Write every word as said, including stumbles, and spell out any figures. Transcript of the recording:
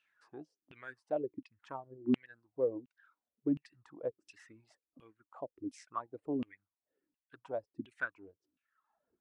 the most delicate and charming women in the world, went into ecstasies over couplets like the following, addressed to the Federate.